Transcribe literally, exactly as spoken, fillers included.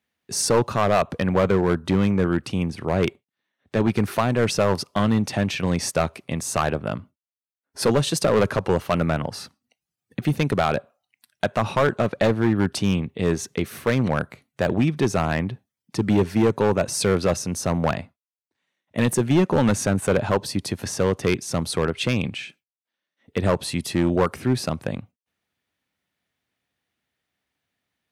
so caught up in whether we're doing the routines right that we can find ourselves unintentionally stuck inside of them. So let's just start with a couple of fundamentals. If you think about it, at the heart of every routine is a framework that we've designed to be a vehicle that serves us in some way. And it's a vehicle in the sense that it helps you to facilitate some sort of change. It helps you to work through something.